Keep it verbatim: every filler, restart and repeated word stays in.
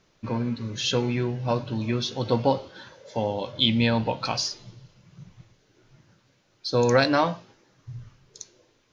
going to show you how to use Autobot for email broadcast. So right now